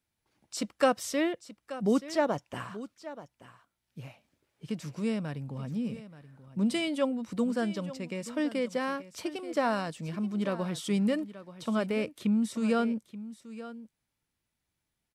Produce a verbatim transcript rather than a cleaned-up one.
집값을, 집값을 못 잡았다. 못 잡았다. 예. 이게 누구의 말인고 하니 문재인 정부 부동산 정책의 설계자, 책임자 중에 한 분이라고 할 수 있는 청와대 김수현